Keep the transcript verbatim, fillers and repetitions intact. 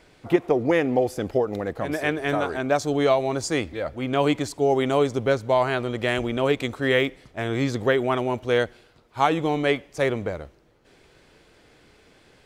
get the win most important when it comes and, to and, and, and that's what we all want to see. Yeah. We know he can score. We know he's the best ball handler in the game. We know he can create, and he's a great one-on-one player. How are you going to make Tatum better?